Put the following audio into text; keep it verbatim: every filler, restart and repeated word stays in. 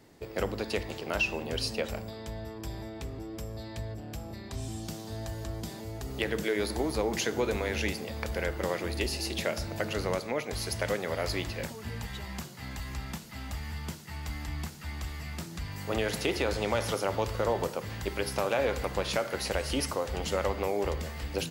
и робототехники нашего университета. Я люблю ЮСГУ за лучшие годы моей жизни, которые я провожу здесь и сейчас, а также за возможность всестороннего развития. В университете я занимаюсь разработкой роботов и представляю их на площадках всероссийского и международного уровня, за что